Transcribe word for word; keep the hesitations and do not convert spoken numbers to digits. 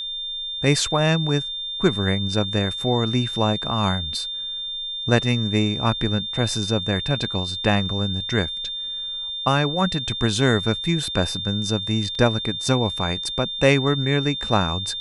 They swam with quiverings of their four leaf-like arms, letting the opulent tresses of their tentacles dangle in the drift. I wanted to preserve a few specimens of these delicate zoophytes, but they were merely clouds,